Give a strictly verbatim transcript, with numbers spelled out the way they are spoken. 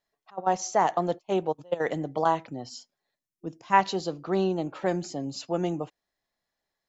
How I sat on the table there in the blackness, with patches of green and crimson swimming before